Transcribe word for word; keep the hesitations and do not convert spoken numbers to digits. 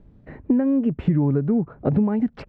ꯅꯪꯒꯤ ꯐꯤꯔꯣꯜ ꯑꯗꯨ ꯑꯗꯨꯃꯥꯏꯅ